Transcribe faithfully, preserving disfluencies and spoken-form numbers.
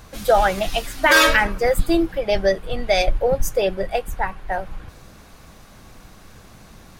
Join X Pac and Justin Credible in their own stable X Factor.